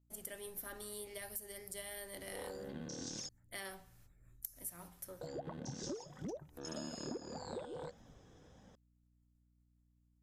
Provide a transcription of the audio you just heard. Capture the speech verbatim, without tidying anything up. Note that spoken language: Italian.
ti trovi in famiglia, cose del genere. Eh, esatto.